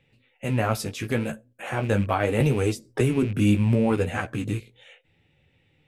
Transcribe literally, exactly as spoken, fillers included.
And now, since you're going to have them buy it anyways, they would be more than happy to